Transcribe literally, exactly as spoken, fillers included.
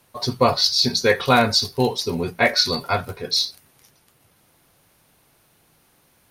to bust since their clan supports them with excellent advocates.